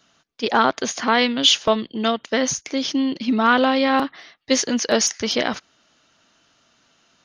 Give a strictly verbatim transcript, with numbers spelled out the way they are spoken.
Die Art ist heimisch vom nordwestlichen Himalaya bis ins östliche Afghanistan.